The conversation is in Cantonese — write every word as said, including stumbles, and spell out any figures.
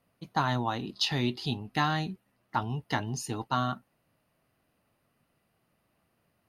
喺大圍翠田街等緊小巴